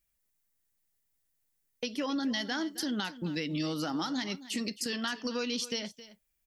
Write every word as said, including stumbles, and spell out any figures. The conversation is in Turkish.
Peki ona neden tırnaklı deniyor o zaman? Hani çünkü tırnaklı böyle işte